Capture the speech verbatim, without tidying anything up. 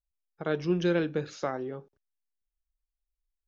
Raggiungere il bersaglio.